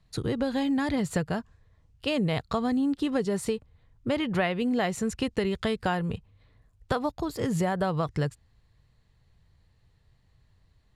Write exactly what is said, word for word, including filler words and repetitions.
سوئے بغیر نہ رہ سکا کہ نئے قوانین کی وجہ سے میرے ڈرائیونگ لائسنس کے طریقہ کار میں توقع سے زیادہ وقت لگ